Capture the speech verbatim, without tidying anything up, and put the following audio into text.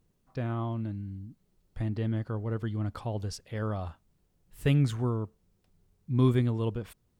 lockdown and pandemic or whatever you want to call this era, things were moving a little bit